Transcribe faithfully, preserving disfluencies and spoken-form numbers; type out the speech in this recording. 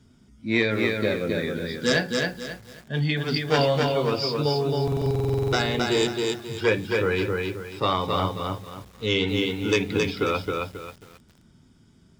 year of Galileo's death, and he was born to a small landed gentry farmer in Lincolnshire.